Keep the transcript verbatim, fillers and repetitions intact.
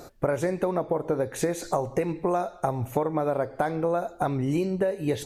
Presenta una porta d'accés al temple en forma de rectangle amb llinda i estuc.